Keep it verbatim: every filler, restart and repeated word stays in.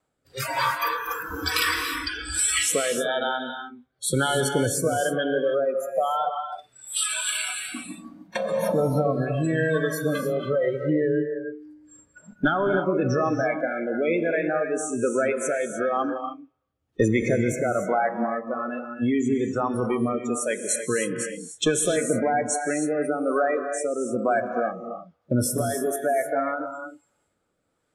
Slide that on. So now he's going to slide him into the right spot. This goes over here. This one goes right here. Now we're going to put the drum back on. The way that I know this is the right side drum is because it's got a black mark on it. Usually the drums will be marked just like the springs. Just like the black spring goes on the right, so does the black drum. I'm going to slide this back on.